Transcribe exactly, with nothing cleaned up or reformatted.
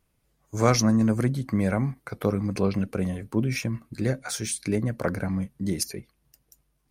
Важно не навредить мерам, которые мы должны принять в будущем для осуществления Программы действий.